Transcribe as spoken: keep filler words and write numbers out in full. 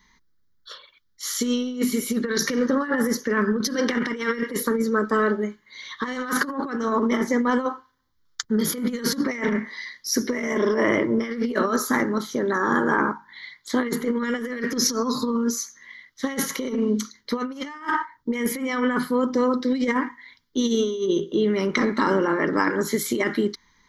Sí, sí, sí, pero es que no tengo ganas de esperar mucho. Me encantaría verte esta misma tarde. Además, como cuando me has llamado, me he sentido súper, súper eh, nerviosa, emocionada. ¿Sabes? Tengo ganas de ver tus ojos. ¿Sabes? Que mm, tu amiga me ha enseñado una foto tuya y, y me ha encantado, la verdad. No sé si a ti.